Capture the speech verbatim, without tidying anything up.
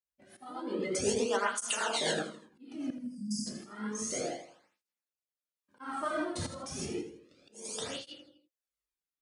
Following the T D I structure, you can use the final step. Our final top tip is to keep